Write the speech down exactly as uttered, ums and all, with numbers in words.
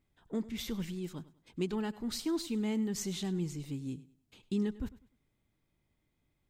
ont pu survivre, mais dont la conscience humaine ne s'est jamais éveillée. Ils ne peuvent